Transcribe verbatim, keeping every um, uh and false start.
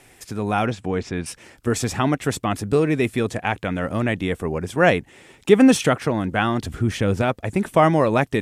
to the loudest voices versus how much responsibility they feel to act on their own idea for what is right. Given the structural imbalance of who shows up, I think far more elected